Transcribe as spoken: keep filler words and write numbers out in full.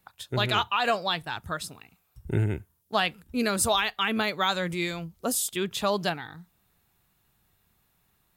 Mm-hmm. Like, I, I don't like that personally. Mm-hmm. Like, you know, so I, I might rather do, let's just do a chill dinner.